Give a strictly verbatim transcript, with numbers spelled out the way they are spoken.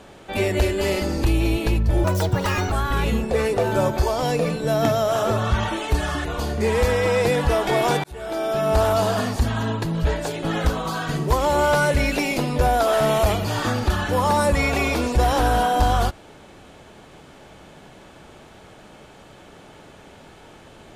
Kereleni kuchipula indenga waila Ega wacha Walilinga Walilinga